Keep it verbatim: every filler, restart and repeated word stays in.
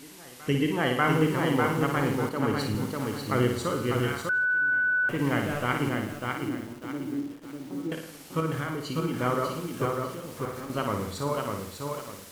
Tính đến ngày ba mươi tháng mười một năm hai nghìn không trăm mười chín, bảo hiểm xã hội Việt Nam trên ngành đã hình thành đã hình thành hơn hai mươi chín nghìn lao động thuộc tham gia bảo hiểm xã hội.